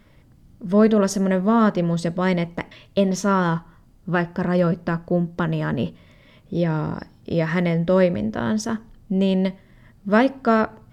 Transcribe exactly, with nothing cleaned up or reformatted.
Voi tulla semmoinen vaatimus ja paine, että en saa vaikka rajoittaa kumppaniani ja, ja hänen toimintaansa. Niin vaikka